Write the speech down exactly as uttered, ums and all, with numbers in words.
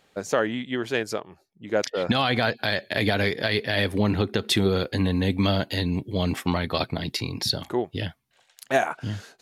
Uh, sorry, you, you were saying something. You got the no. I got I, I got a I, I have one hooked up to a, an Enigma and one for my Glock nineteen. So cool. Yeah, yeah. yeah.